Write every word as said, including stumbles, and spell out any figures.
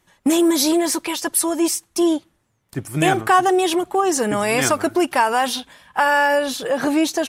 nem imaginas o que esta pessoa disse de ti. Tipo veneno. É um bocado a mesma coisa, não tipo é? Veneno. Só que aplicada às, às revistas